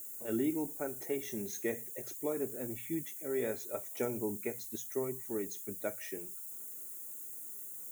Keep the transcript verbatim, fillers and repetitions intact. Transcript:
Illegal plantations get exploited and huge areas of jungle gets destroyed for its production.